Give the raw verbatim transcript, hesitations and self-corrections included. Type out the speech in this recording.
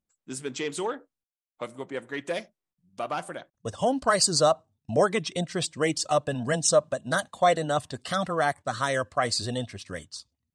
This has been James Orr. Hope you have a great day. Bye-bye for now. With home prices up, mortgage interest rates up, and rents up, but not quite enough to counteract the higher prices and interest rates.